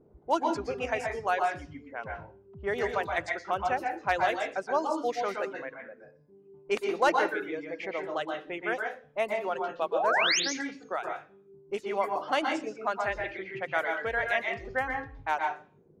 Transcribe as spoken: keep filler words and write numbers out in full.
Welcome to Whitney High School Live's YouTube channel. Here you'll find extra content, highlights, as well as full shows that you might have missed. If you like our videos, make sure to like and favorite, and if you want to keep up with us, make sure you subscribe. If you want behind-the-scenes content, make sure you check out our Twitter and Instagram at